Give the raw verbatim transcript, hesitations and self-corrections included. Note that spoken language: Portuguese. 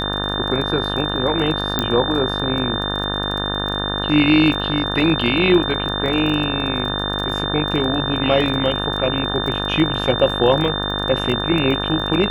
tocando esse assunto, realmente, esses jogos assim que, que tem guilda, que tem esse conteúdo mais, mais focado no competitivo, de certa forma, é sempre muito punitivo.